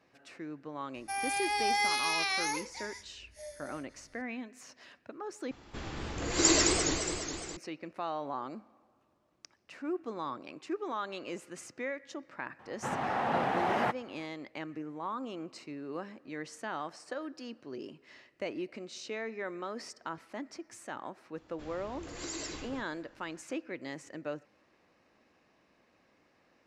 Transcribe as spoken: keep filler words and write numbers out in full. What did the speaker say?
true belonging. This is based on all of her research, her own experience, but mostly so you can follow along. True belonging. True belonging is the spiritual practice of believing in and belonging to yourself so deeply that you can share your most authentic self with the world and find sacredness in both